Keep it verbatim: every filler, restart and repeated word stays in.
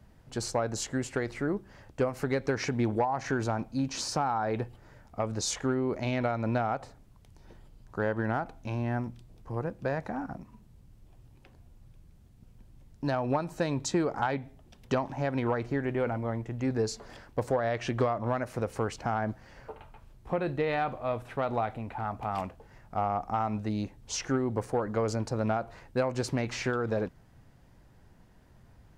Just slide the screw straight through. Don't forget there should be washers on each side of the screw and on the nut. Grab your nut and put it back on. Now one thing too, I don't have any right here to do it. I'm going to do this before I actually go out and run it for the first time. Put a dab of thread locking compound uh, on the screw before it goes into the nut. That'll just make sure that it